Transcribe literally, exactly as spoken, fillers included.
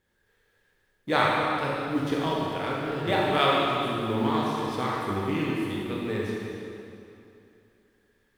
Ja, dat moet je altijd uitleggen. Ja. Terwijl het de normaalste zaak van de wereld vindt dat mensen